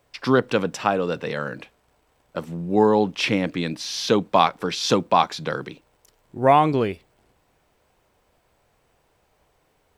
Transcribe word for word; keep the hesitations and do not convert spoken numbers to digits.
stripped of a title that they earned of world champion soapbox for soapbox derby. Wrongly.